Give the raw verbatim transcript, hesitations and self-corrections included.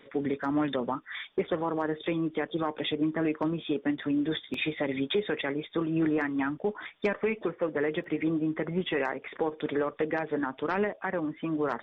Republica Moldova. Este vorba despre inițiativa președintelui Comisiei pentru Industrie și Servicii, socialistul Iulian Iancu, iar proiectul său de lege privind interzicerea exporturilor de gaze naturale are un singur